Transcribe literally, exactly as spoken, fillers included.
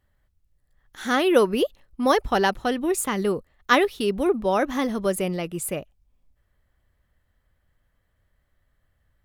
হাই ৰবি, মই ফলাফলবোৰ চালোঁ আৰু সেইবোৰ বৰ ভাল হ'ব যেন লাগিছে।